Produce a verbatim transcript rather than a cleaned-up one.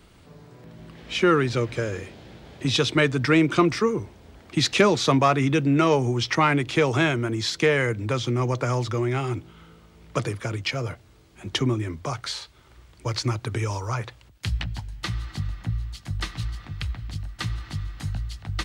Sure, he's okay. He's just made the dream come true. He's killed somebody he didn't know who was trying to kill him, and he's scared and doesn't know what the hell's going on. But they've got each other, and two million bucks. What's not to be all right?